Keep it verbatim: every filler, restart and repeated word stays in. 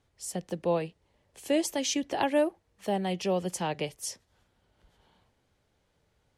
said the boy. "First I shoot the arrow, then I draw the target."